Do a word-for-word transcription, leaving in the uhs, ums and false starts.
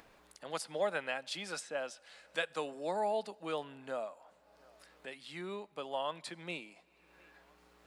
And what's more than that, Jesus says that the world will know that you belong to me